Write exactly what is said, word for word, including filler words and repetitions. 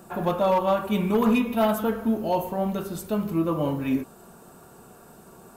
आपको पता होगा कि नो हीट ट्रांसफर टू और from the system through the boundary.